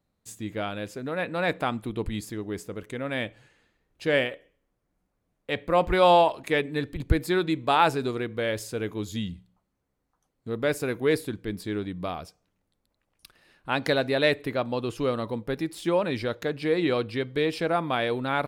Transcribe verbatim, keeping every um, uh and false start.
non è, non è tanto utopistico questa, perché non è, cioè è proprio che nel, il pensiero di base dovrebbe essere così, dovrebbe essere questo il pensiero di base. Anche la dialettica a modo suo è una competizione, dice H J, oggi è becera ma è un'arte